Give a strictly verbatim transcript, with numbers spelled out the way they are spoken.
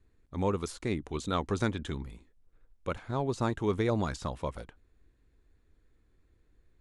A mode of escape was now presented to me, but how was I to avail myself of it?